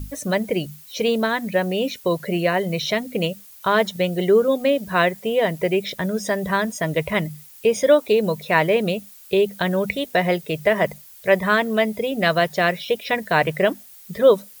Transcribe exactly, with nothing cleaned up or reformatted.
मंत्री श्रीमान रमेश पोखरियाल निशंक ने आज बेंगलुरु में भारतीय अंतरिक्ष अनुसंधान संगठन इसरो के मुख्यालय में एक अनूठी पहल के तहत प्रधानमंत्री नवाचार शिक्षण कार्यक्रम ध्रुव